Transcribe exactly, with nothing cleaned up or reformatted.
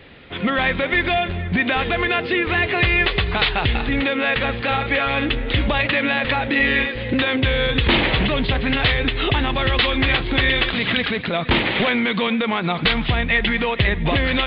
Me rifle big gun, the dog them in a cheese like leaves. Sting them like a scorpion, bite them like a beast. Them dead, gunshot in the head, and a barrel gun me a squeeze. Click, click, click, clack. When me gun them a knock, them find head without head back.